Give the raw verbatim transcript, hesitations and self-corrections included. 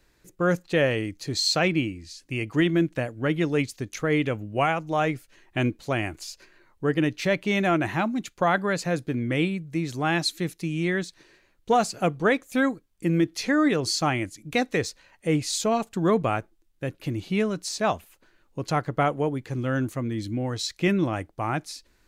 Birthday to CITES, the agreement that regulates the trade of wildlife and plants. We're going to check in on how much progress has been made these last fifty years, plus a breakthrough in materials science. Get this, a soft robot that can heal itself. We'll talk about what we can learn from these more skin-like bots.